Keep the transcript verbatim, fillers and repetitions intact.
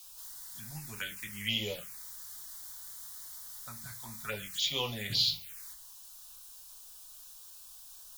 el mundo en el que vivía, tantas contradicciones,